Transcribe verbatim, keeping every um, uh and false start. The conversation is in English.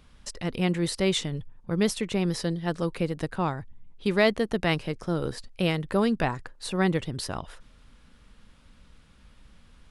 At Andrews Station, where Mister Jameson had located the car, he read that the bank had closed and, going back, surrendered himself.